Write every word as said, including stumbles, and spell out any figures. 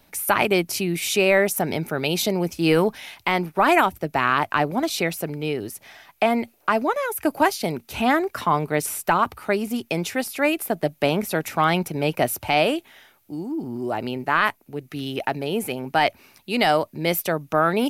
Excited to share some information with you. And right off the bat, I want to share some news. And I want to ask a question. Can Congress stop crazy interest rates that the banks are trying to make us pay? Ooh, I mean, that would be amazing. But, you know, Mister Bernie